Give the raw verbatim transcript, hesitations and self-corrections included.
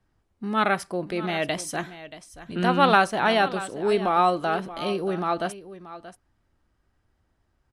Marraskuun pimeydessä. Marraskuun pimeydessä. Niin mm. tavallaan se ajatus uima-altaasta, ei uima-altaasta,